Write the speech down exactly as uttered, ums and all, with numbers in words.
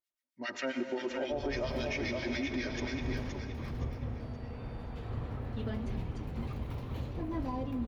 My friend, both all the others immediately. 이번 전투는 험마 마을입니다.